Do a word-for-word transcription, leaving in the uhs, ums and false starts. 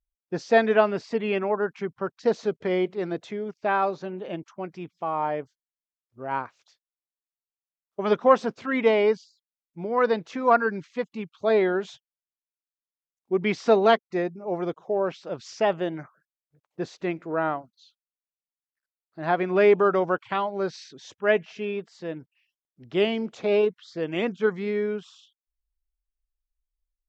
descended on the city in order to participate in the two thousand twenty-five draft. Over the course of three days, more than two hundred fifty players would be selected over the course of seven distinct rounds. And having labored over countless spreadsheets and game tapes and interviews,